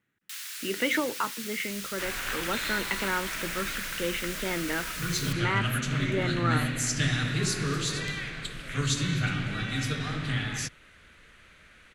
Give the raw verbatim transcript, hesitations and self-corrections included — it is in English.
The official opposition critic for Western Economics Diversification Canada is Matt Genra. Stab his first, first team foul against the Bobcats.